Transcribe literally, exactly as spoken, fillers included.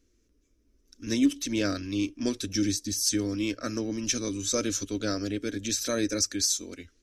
Negli ultimi anni molte giurisdizioni hanno cominciato ad usare fotocamere per registrare i trasgressori.